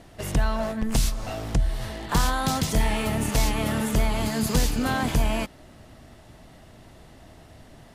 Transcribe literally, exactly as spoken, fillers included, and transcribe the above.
Stones. I'll dance, dance, dance with my hands.